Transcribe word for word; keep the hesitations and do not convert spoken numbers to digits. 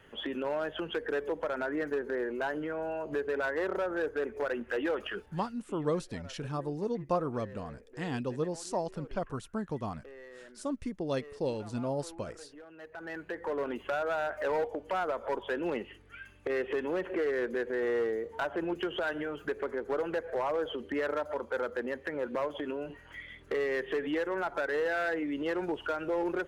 Si no es un secreto para nadie, desde el año, desde la guerra, desde el cuarenta y ocho. Mutton for roasting should have a little butter rubbed on it and a little salt and pepper sprinkled on it. Some people like cloves and allspice. Netamente colonizada e ocupada por cenúes. Eh, cenúes que desde hace muchos años, después que fueron despojados de su tierra por terratenientes en el Bajo Sinú, eh, se dieron la tarea y vinieron buscando un refugio